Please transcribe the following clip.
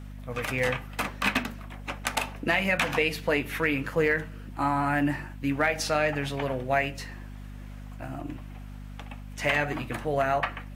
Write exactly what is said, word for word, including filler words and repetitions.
over here. Now you have the base plate free and clear. On the right side there's a little white um, tab that you can pull out.